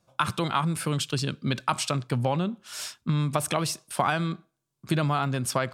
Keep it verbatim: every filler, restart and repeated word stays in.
Achtung, Anführungsstriche, mit Abstand gewonnen. Was, glaube ich, vor allem wieder mal an den zwei